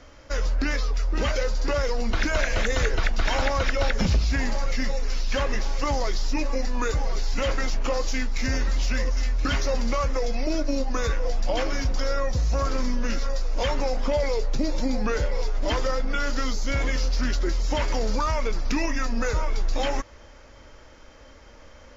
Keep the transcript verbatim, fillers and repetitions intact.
Bitch, put that bag on that head. All y'all this cheap key. Got me feel like Superman. That bitch called Chief Keef G. Bitch, I'm not no moo-boo man. All these damn front of me, I'm gon' call a poo-poo man. I got niggas in these streets, they fuck around and do your man. All